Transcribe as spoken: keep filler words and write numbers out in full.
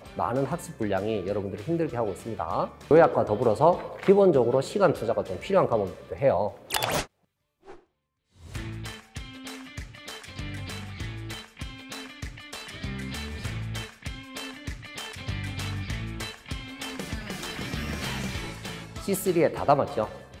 많은 학습 분량이 여러분들이 힘들게 하고 있습니다. 요약과 더불어서 기본적으로 시간 투자가 좀 필요한 과목이기도 해요. 씨 쓰리에 다 담았죠.